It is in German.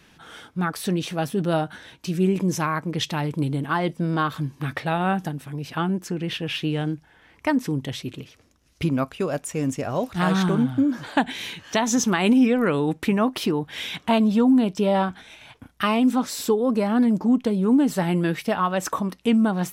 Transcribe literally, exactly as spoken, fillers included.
Magst du nicht was über die wilden Sagengestalten in den Alpen machen? Na klar, dann fange ich an zu recherchieren. Ganz unterschiedlich. Pinocchio erzählen Sie auch, drei ah, Stunden? Das ist mein Hero, Pinocchio. Ein Junge, der einfach so gern ein guter Junge sein möchte, aber es kommt immer was